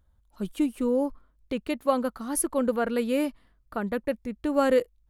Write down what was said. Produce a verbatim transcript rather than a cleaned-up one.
அய்யய்யோ டிக்கெட் வாங்க காசு கொண்டு வரலையே, கண்டக்டர் திட்டுவாரு.